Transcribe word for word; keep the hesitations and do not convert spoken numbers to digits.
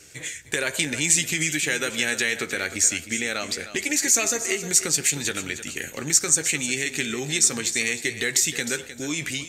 तैराकी नहीं सीखी हुई तो शायद आप यहाँ जाएं तो तैराकी सीख भी लें आराम से। लेकिन इसके साथ साथ एक मिसकंसेप्शन जन्म लेती है, और मिसकंसेप्शन ये है कि लोग ये समझते हैं कि डेड सी के अंदर कोई भी